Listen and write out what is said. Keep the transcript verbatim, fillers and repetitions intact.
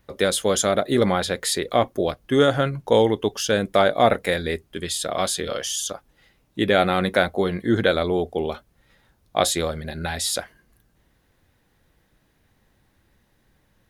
Vuotias voi saada ilmaiseksi apua työhön, koulutukseen tai arkeen liittyvissä asioissa. Ideana on ikään kuin yhdellä luukulla asioiminen näissä.